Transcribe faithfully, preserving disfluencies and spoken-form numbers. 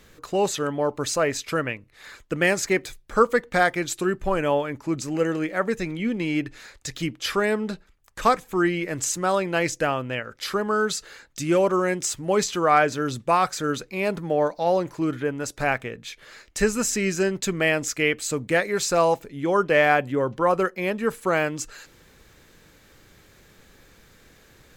closer and more precise trimming. The Manscaped Perfect Package three point oh includes literally everything you need to keep trimmed, cut-free, and smelling nice down there. Trimmers, deodorants, moisturizers, boxers, and more, all included in this package. 'Tis the season to Manscaped, so get yourself, your dad, your brother, and your friends